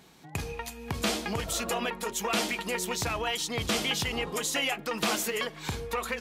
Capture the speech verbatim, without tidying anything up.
Mój przydomek to człapik, nie słyszałeś? Nie dziwię się, nie błyszę jak Don Wasyl. Trochę